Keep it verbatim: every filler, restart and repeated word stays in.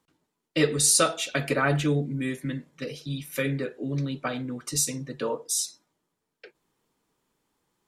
It was such a gradual movement that he found it only by noticing the dots.